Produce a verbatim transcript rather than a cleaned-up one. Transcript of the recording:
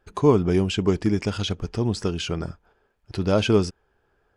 הכל ביום שבו הטיל את לחש הפטרונוס לראשונה. התודעה שלו